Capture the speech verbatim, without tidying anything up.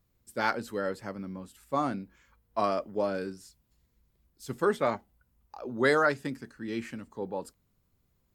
that is where I was having the most fun, uh, was, so first off, where I think the creation of kobolds